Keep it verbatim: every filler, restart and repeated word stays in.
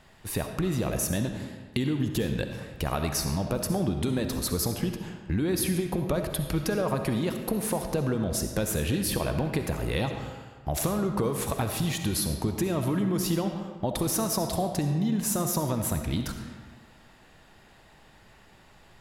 faire plaisir la semaine et le week-end, car avec son empattement de deux mètres soixante-huit, le S U V compact peut alors accueillir confortablement ses passagers sur la banquette arrière. Enfin, le coffre affiche de son côté un volume oscillant entre cinq cent trente et mille cinq cent vingt-cinq litres.